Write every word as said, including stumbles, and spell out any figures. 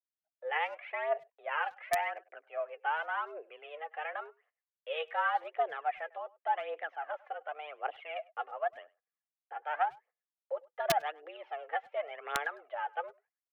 Lancashire Yorkshire प्रतियोगितानां विलीनकरणम् एकाधिकनवशतोत्तरैकसहस्रतमे वर्षे अभवत्। ततः उत्तर रग्बी संघस्य निर्माणं जातम्।